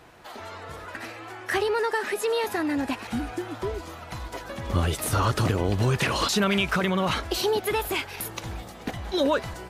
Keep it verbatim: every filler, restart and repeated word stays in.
借り物が藤宮さんなので。あいつ後で覚えてろ。ちなみに借り物は秘密です。おい、